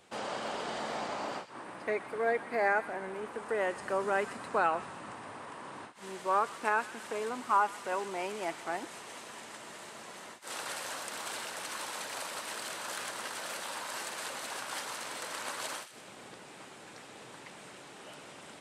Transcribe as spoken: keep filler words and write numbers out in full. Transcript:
Take the right path underneath the bridge, go right to twelve. And you walk past the Salem Hospital main entrance.